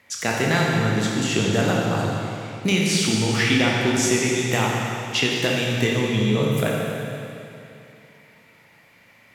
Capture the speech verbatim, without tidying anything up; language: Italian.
scatenando una discussione dalla quale nessuno uscirà con serenità, certamente non io, infatti.